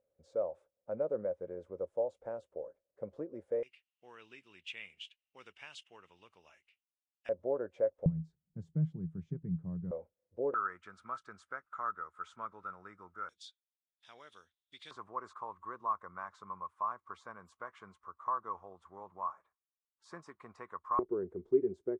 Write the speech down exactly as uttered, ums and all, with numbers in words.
itself. Another method is with a false passport, completely fake, or illegally changed, or the passport of a lookalike. At border checkpoints, especially for shipping cargo, border agents must inspect cargo for smuggled and illegal goods. However, because of what is called gridlock, a maximum of five percent inspections per cargo holds worldwide. Since it can take a proper and complete inspection